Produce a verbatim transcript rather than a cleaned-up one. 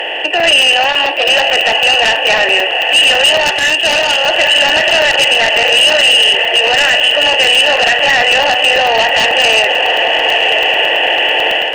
Y no hemos tenido afectación, gracias a Dios. Y yo vivo acá en Cholo, a doce kilómetros de Pinaterrío y, y bueno, aquí como te digo, gracias a Dios ha sido bastante